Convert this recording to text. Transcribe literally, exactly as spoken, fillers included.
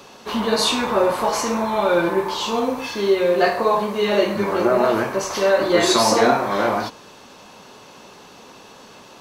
Puis bien sûr, euh, forcément euh, le pigeon, qui est euh, l'accord idéal avec deux voilà, ouais, ouais. parce qu'il y a, il y a le, le sang. Voilà, ouais.